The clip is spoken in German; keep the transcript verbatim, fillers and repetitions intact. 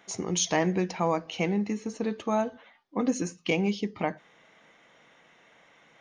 und Steinbildhauer kennen dieses Ritual und es ist gängige Praxis.